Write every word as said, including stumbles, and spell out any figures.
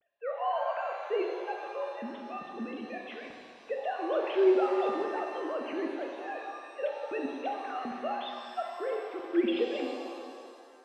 These are responsible manufacturing. Get that luxury box without the luxury price tag. It's been stock on flash. Upgrade for free shipping.